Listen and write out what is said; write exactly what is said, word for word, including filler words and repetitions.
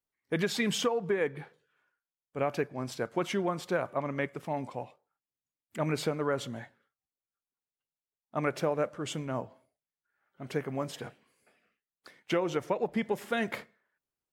It just seems so big, but I'll take one step. What's your one step? I'm going to make the phone call. I'm going to send the resume. I'm going to tell that person no. I'm taking one step. Joseph, what will people think